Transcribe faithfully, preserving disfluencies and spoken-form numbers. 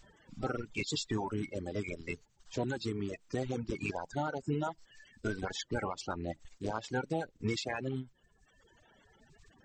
bir geçiş döwri emele geldi. Şonda jemiyetde hem de ilatın arasında özgörüşler başlandı. Yaşlarda neşäniň